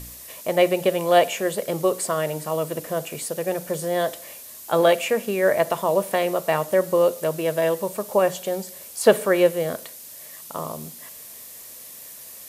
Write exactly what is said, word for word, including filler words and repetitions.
And they've been giving lectures and book signings all over the country. So they're going to present a lecture here at the Hall of Fame about their book. They'll be available for questions. It's a free event. Um,